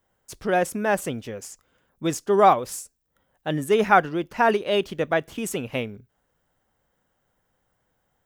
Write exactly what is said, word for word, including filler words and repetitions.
express messages with Strauss, and they had retaliated by teasing him.